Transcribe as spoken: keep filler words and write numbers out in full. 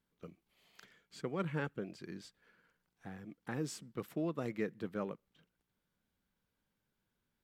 them. So what happens is, um, as before they get developed